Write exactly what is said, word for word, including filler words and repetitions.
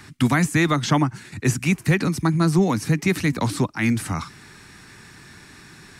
Du weißt selber, schau mal, es geht, fällt uns manchmal so, es fällt dir vielleicht auch so einfach.